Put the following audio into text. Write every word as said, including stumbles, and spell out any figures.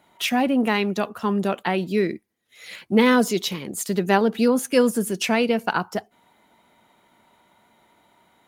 trading game dot com dot a u. Now's your chance to develop your skills as a trader for up to